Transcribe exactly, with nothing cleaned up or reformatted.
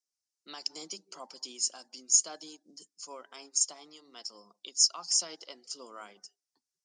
Magnetic properties have been studied for einsteinium metal, its oxide and fluoride.